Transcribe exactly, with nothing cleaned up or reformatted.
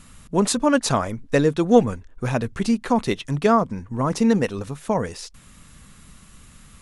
Once upon a time, there lived a woman who had a pretty cottage and garden right in the middle of a forest.